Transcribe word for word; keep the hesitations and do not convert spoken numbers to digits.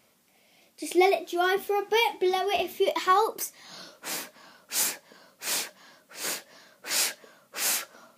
Just let it dry for a bit, blow it if it helps.